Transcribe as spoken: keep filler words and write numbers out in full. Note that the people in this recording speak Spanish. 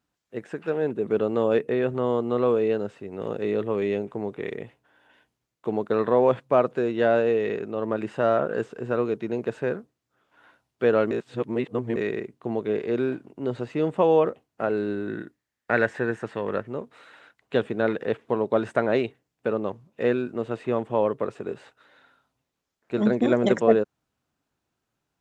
Exactamente, pero no, e- ellos no, no lo veían así, ¿no? Ellos lo veían como que, como que el robo es parte ya de normalizar, es, es algo que tienen que hacer, pero al mismo tiempo, eh, como que él nos hacía un favor al, al hacer esas obras, ¿no? Que al final es por lo cual están ahí, pero no, él nos hacía un favor para hacer eso, que él Ujú, tranquilamente podría.